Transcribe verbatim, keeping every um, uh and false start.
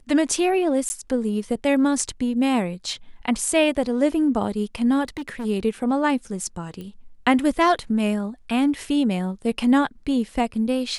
The materialists believe that there must be marriage, and say that a living body cannot be created from a lifeless body, and without male and female there cannot be fecundation.